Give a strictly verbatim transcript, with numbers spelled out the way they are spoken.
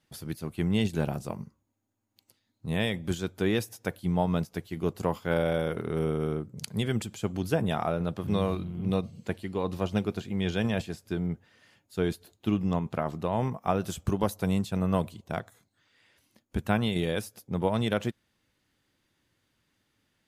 sobie całkiem nieźle radzą. Nie, jakby, że to jest taki moment takiego trochę, yy, nie wiem czy przebudzenia, ale na pewno mm. no, takiego odważnego też i mierzenia się z tym, co jest trudną prawdą, ale też próba stanięcia na nogi, tak? Pytanie jest, no bo oni raczej